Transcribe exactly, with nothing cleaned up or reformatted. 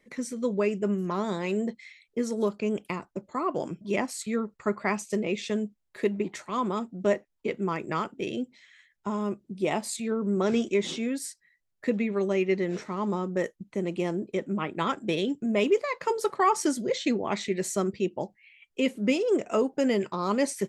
because of the way the mind is looking at the problem. Yes, your procrastination could be trauma, but it might not be. Um, yes, your money issues could be related in trauma, but then again, it might not be. Maybe that comes across as wishy-washy to some people. If being open and honest